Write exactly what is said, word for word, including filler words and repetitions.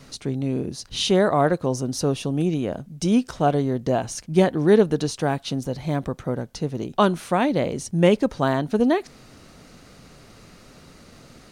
industry news. Share articles on social media. Declutter your desk. Get rid of the distractions that hamper productivity. On Fridays, make a plan for the next